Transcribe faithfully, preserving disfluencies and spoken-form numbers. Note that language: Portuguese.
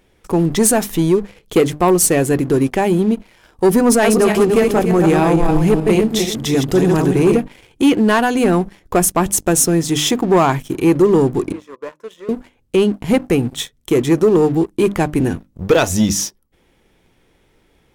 Com Desafio, que é de Paulo César e Dori Caymmi, ouvimos ainda o Quinteto Armorial com Repente, de Antônio Madureira, e Nara Leão, com as participações de Chico Buarque, Edu Lobo e Gilberto Gil, em Repente, que é de Edu Lobo e Capinã. Brasis.